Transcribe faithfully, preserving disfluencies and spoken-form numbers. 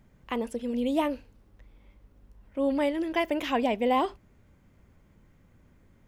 อ่านหนังสือพิมพ์วันนี้หรือยังรู้ไหมเรื่องนึงใกล้เป็นข่าวใหญ่ไปแล้ว